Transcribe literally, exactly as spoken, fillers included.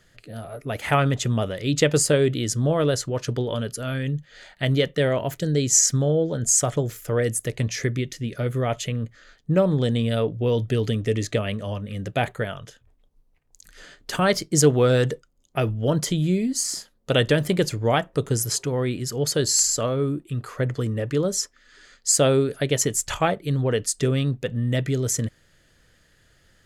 uh, like How I Met Your Mother. Each episode is more or less watchable on its own, and yet there are often these small and subtle threads that contribute to the overarching non-linear world building that is going on in the background. Tight is a word I want to use, but I don't think it's right because the story is also so incredibly nebulous. So I guess it's tight in what it's doing, but nebulous in